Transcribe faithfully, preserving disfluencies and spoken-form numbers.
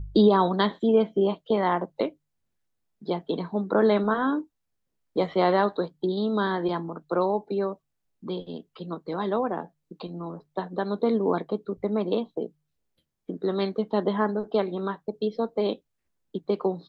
y aún así decides quedarte, ya tienes un problema, ya sea de autoestima, de amor propio, de que no te valoras, que no estás dándote el lugar que tú te mereces. Simplemente estás dejando que alguien más te pisotee y te, con-